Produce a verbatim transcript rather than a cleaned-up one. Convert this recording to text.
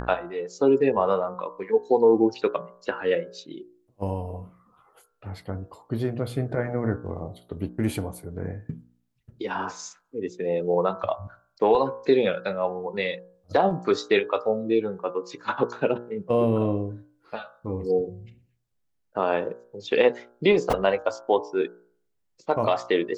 態で、それでまだなんかこう横の動きとかめっちゃ速いし。ああ、確かに黒人の身体能力はちょっとびっくりしますよね。いやー、すごいですね。もうなんか、どうなってるんやろ。なんかもうね、ジャンプしてるか飛んでるんかどっちかわからないっていうか。そうそう。はい。え、リュウさん何かスポーツ、サッカーしてるでしょ？